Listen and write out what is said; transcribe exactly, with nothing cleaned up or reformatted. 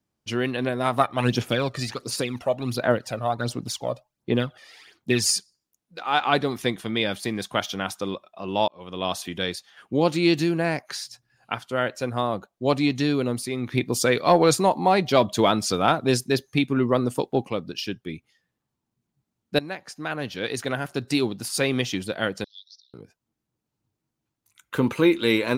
in, and then have that manager fail because he's got the same problems that Erik Ten Hag has with the squad. You know, there's, I, I don't think for me, I've seen this question asked a, a lot over the last few days. What do you do next after Erik Ten Hag? What do you do? And I'm seeing people say, oh, well, it's not my job to answer that. There's, there's people who run the football club that should be. The next manager is going to have to deal with the same issues that Erik Ten Hag is dealing with. Completely. And